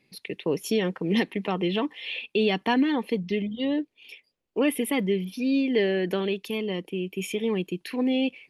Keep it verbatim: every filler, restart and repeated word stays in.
pense que toi aussi, hein, comme la plupart des gens. Et il y a pas mal en fait de lieux, ouais, c'est ça, de villes euh, dans lesquelles tes, tes séries ont été tournées,